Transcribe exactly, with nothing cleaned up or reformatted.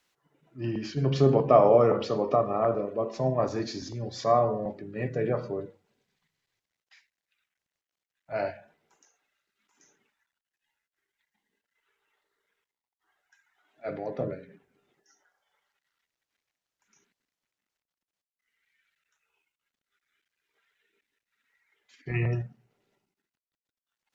Isso, e não precisa botar óleo, não precisa botar nada. Bota só um azeitezinho, um sal, uma pimenta e já foi. É, é bom também. Sim.